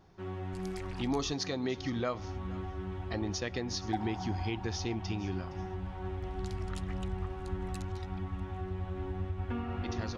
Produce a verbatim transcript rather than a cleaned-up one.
Emotions can make you love, and in seconds will make you hate the same thing you love. It has